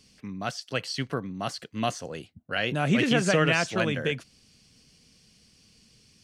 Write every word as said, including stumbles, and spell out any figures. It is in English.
mus like super musk muscly, right? No, he like just has that naturally big